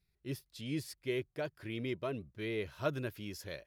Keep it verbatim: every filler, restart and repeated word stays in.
اس چیز کیک کا کریمی پن بے حد نفیس ہے۔